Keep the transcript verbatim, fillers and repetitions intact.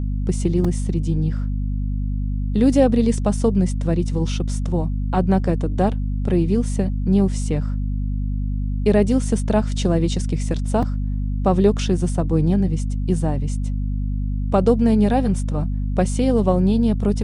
поселилась среди них. Люди обрели способность творить волшебство, однако этот дар проявился не у всех. И родился страх в человеческих сердцах, повлекший за собой ненависть и зависть. Подобное неравенство посеяло волнение против